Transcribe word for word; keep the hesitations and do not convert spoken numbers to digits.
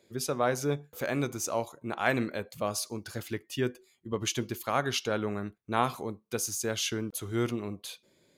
Gewisserweise verändert es auch in einem etwas und reflektiert über bestimmte Fragestellungen nach und das ist sehr schön zu hören und